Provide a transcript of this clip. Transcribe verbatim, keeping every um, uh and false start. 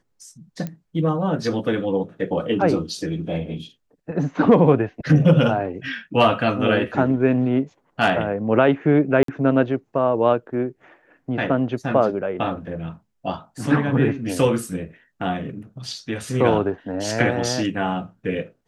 じゃあ、今は地元に戻って、こう、エンはい。ジョイしてるみたいな編集。そうですね。はい。ワークライフ。もう完全に、はい。はい。もうライフ、ライフななじゅっパーセント、ワークに、はい。さんじゅっパーセントぐらいの。さんじゅっパーセントみたいな。あ、それがそうね、理ですね。想ですね。はい。休みがそうですしっかり欲しね。いなって。